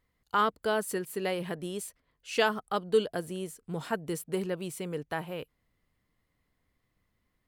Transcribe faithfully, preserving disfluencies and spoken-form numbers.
آپ کا سلسلہ حدیث شاہ عبدالعزیز محدث دہلوی سے ملتا ہے۔